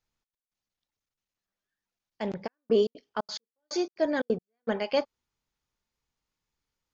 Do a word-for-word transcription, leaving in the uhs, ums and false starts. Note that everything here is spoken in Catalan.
En canvi, el supòsit que analitzem en aquest